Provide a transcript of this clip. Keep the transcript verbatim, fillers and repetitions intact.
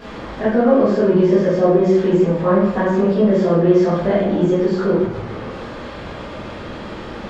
A cover also reduces the Solvay's freezing point, thus making the Solvay software and easier to screw.